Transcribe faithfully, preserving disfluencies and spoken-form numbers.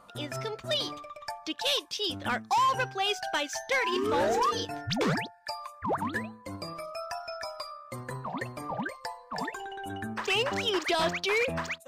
is complete. Decayed teeth are all replaced by sturdy false teeth. Thank you, Doctor.